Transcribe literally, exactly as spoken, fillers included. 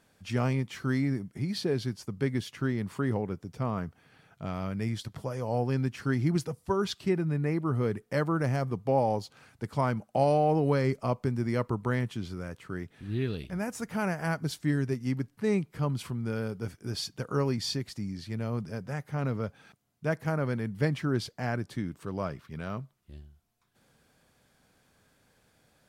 giant tree. He says it's the biggest tree in Freehold at the time. Uh, and they used to play all in the tree. He was the first kid in the neighborhood ever to have the balls to climb all the way up into the upper branches of that tree. Really? And that's the kind of atmosphere that you would think comes from the the, the, the early sixties, you know, that, that kind of a that kind of an adventurous attitude for life, you know? Yeah.